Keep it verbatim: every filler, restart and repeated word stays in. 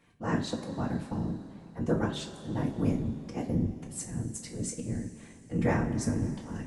lash of the waterfall and the rush of the night wind deadened the sounds to his ear and drowned his own reply.